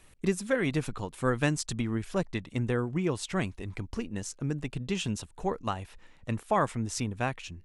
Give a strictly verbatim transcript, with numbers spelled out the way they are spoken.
It is very difficult for events to be reflected in their real strength and completeness amid the conditions of court life and far from the scene of action.